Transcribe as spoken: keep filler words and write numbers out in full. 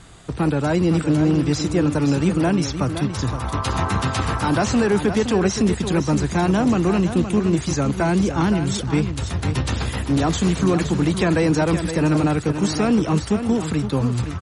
Pandaraha ny anivon'ny Université Antananarivo na ny Spatut. Andrasana ireo fepetra ho raisiny fitondrana-mpanjakana manona ny tontolo ny fizantany any Nosbe. Ny antso ny filohan'ny Repoblika andray anjara amin'ny fifidianana manaraka kosa ny Antoko Freedom.